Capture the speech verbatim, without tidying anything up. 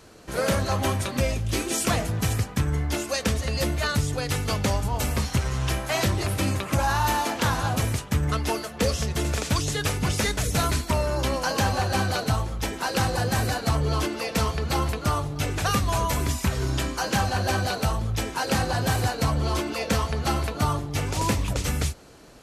Girl, I want to make you sweat, sweat till you can't sweat no more. And if you cry out, I'm gonna push it, push it, push it some more. A la la la la long, a la la la la long, long, long, long, long. Come on. A la la la la long, a la la la la long, long, long, long, long.